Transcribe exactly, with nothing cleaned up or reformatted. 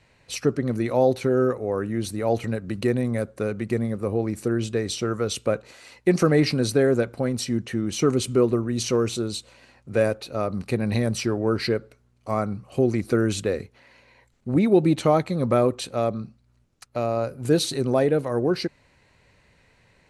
stripping of the altar or use the alternate beginning at the beginning of the Holy Thursday service. But information is there that points you to Service Builder resources that um, can enhance your worship on Holy Thursday. We will be talking about um, uh, this in light of our worship